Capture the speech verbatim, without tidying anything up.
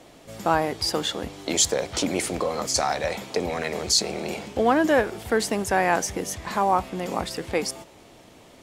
by it socially. Used to keep me from going outside. I didn't want anyone seeing me. Well, one of the first things I ask is how often they wash their face.